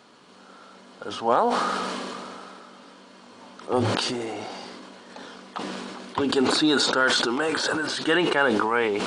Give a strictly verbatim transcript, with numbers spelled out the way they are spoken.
as well. Okay, we can see it starts to mix and it's getting kind of gray.